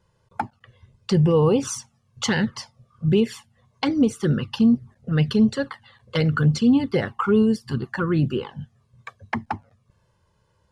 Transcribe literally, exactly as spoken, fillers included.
The boys, Chat, Biff, and Mister McKin- McKintock then continued their cruise to the Caribbean.